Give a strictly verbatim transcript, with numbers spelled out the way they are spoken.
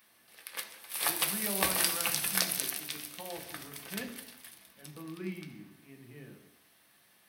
realign around Jesus, it was called to repent and believe in him.